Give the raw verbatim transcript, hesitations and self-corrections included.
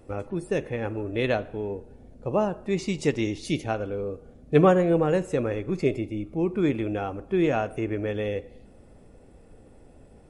ကူးစက်ခံရမှုနေတာကိုကမ္ဘာတွေ့ရှိချက်တွေရှိထားတယ်လို့မြန်မာနိုင်ငံမှာလည်းဆရာမကြီးအခုချိန်ထိဒီပိုးတွေ့လူနာမတွေ့ရသေးပေမဲ့လည်း